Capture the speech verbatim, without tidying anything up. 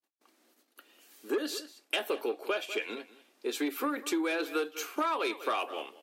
This ethical question is referred to as the trolley problem.